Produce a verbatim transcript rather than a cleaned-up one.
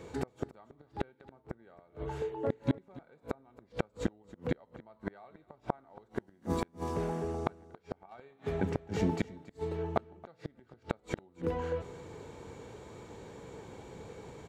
Das zusammengestellte Material. Ich liefere es dann an die Stationen, die auf die Materiallieferscheine ausgewiesen sind. An die Wäscherei, den technischen Dienst, an unterschiedliche Stationen.